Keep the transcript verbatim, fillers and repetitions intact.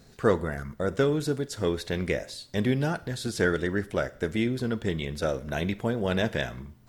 program are those of its host and guests and do not necessarily reflect the views and opinions of ninety point one F M